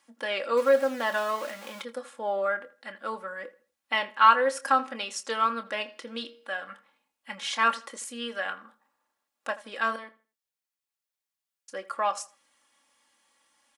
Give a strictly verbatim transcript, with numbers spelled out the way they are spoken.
They over the meadow and into the ford and over it, and Otter's company stood on the bank to meet them, and shouted to see them, but the other they crossed.